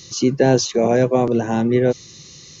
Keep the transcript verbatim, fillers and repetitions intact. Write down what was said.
انگلیسی دستگاه‌های قابل حملی را